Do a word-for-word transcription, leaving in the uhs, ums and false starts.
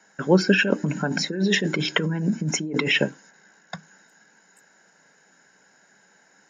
russische und französische Dichtungen ins Jiddische.